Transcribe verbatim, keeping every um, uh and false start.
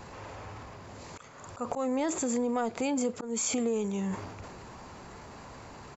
какое место занимает индия по населению